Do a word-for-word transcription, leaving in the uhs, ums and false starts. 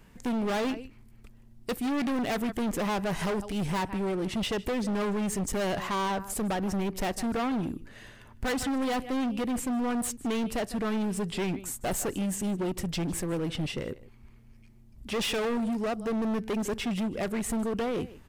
everything right, if you were doing everything to have a healthy, happy relationship, there's no reason to have somebody's name tattooed on you. Personally, I think getting someone's name tattooed on you is a jinx. That's an easy way to jinx a relationship. Just show you love them in the things that you do every single day.